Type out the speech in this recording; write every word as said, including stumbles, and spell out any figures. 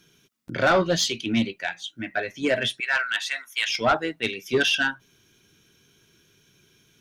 Raudas y quiméricas, me parecía respirar una esencia suave, deliciosa.